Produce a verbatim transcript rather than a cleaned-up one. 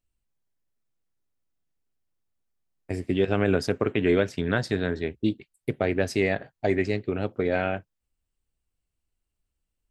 Es que yo esa me lo sé porque yo iba al gimnasio, socio, y, y pa' ahí decía, ahí decían que uno se podía,